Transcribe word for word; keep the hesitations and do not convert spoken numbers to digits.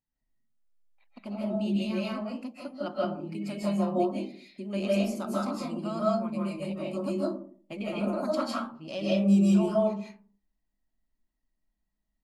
Căn nguyên pê đê lờ ấy, cách thức lập luận kinh doanh số vốn ấy, thì lúc đấy em sẽ rõ bức tranh của mình hơn. Còn điều này phải có kiến thức. Cái điều này rất quan trọng vì em nhìn thôi